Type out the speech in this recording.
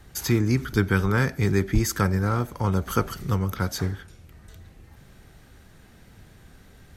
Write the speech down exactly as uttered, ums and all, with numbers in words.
Style libre de Berlin et les pays scandinaves ont leur propre nomenclature.